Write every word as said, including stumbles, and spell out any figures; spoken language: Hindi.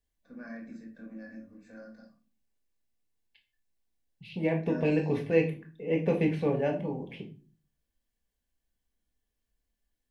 तो मैं आईटी सेक्टर में जाने को सोच रहा था। यार तो पहले कुछ तो एक एक तो फिक्स हो जा तो